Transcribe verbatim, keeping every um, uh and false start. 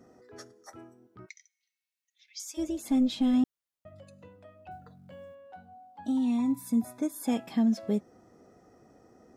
For Susie Sunshine. And since this set comes with